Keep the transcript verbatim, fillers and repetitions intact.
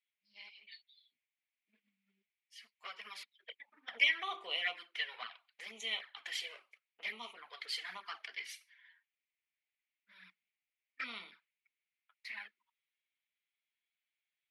ねえ。うん、そっか、でも、デンマークを選ぶっていうのが、全然私、デンマークのこと知らなかったです。うん。うん。じゃあ、